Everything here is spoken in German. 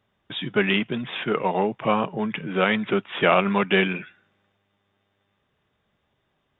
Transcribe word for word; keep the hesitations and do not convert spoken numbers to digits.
des Überlebens für Europa und sein Sozialmodell.